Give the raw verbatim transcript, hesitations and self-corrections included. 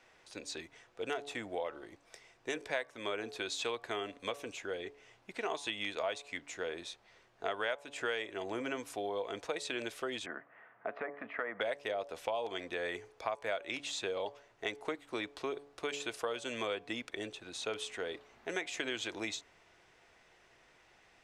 consistency, but not too watery. Then pack the mud into a silicone muffin tray. You can also use ice cube trays. Uh, wrap the tray in aluminum foil and place it in the freezer. I take the tray back out the following day, pop out each cell, and quickly push the frozen mud deep into the substrate and make sure there's at least